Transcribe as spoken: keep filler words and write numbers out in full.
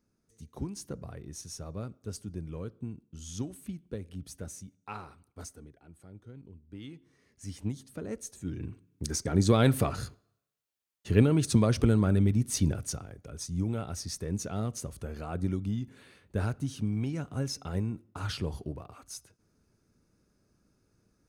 Die Kunst dabei ist es aber, dass du den Leuten so Feedback gibst, dass sie a. was damit anfangen können und b. sich nicht verletzt fühlen. Das ist gar nicht so einfach. Ich erinnere mich zum Beispiel an meine Medizinerzeit. Als junger Assistenzarzt auf der Radiologie, da hatte ich mehr als einen Arschloch-Oberarzt.